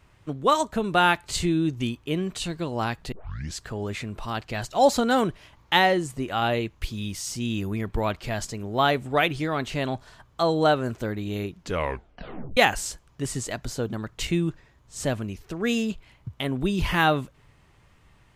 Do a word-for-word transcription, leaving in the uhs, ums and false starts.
Welcome back to the Intergalactic Peace Coalition podcast, also known as the I P C. We are broadcasting live right here on channel eleven thirty-eight. Don't. Yes, this is episode number two seventy-three, and we have